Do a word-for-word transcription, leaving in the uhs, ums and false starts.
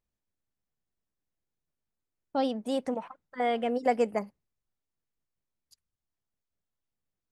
طيب دي طموحات جميلة جدا.